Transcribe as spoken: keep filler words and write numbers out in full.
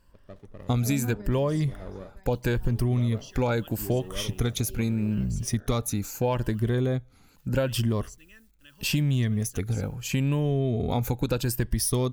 Am zis de ploi, poate pentru unii e ploaie cu foc și treceți prin situații foarte grele. Dragilor, și mie mi-este greu și nu am făcut acest episod